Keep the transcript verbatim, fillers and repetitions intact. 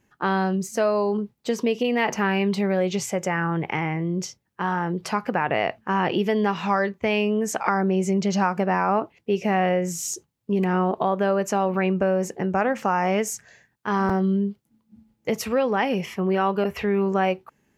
Um, so just making that time to really just sit down and um, talk about it. Uh, even the hard things are amazing to talk about because, you know, although it's all rainbows and butterflies, um, it's real life and we all go through like